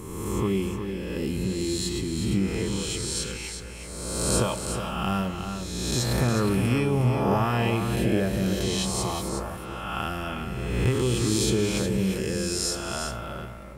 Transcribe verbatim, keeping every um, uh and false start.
free to so um just kind of review why P D F annotation software. Um, Paperless Research, I think, is